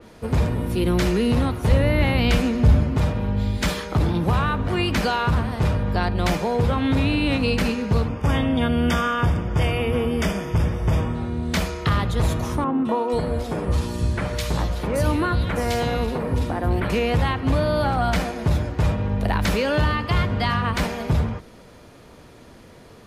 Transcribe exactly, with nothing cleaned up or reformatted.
If you don't mean nothing, and what we got got no hold on me. But when you're not there, I just crumble. I feel myself, I don't care that much, but I feel like I died.